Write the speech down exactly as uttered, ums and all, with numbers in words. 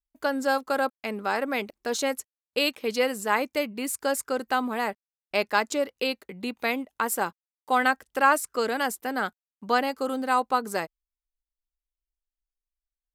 कन्जर्व करप एनवायरमेंट तशेंच एक हेजेर जायते डिस्कस करता म्हळ्यार एकाचेर एक डिपेंड आसा कोणाक त्रास करनासतना बरें करून रावपाक जाय.